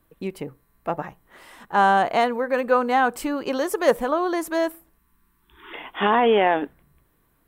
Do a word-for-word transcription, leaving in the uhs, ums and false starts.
You too. Bye-bye. Uh, and we're going to go now to Elizabeth. Hello, Elizabeth. Hi. Uh,